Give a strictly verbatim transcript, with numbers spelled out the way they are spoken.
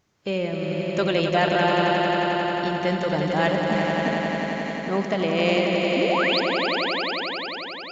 Eh, toco la guitarra, intento cantar, me gusta leer.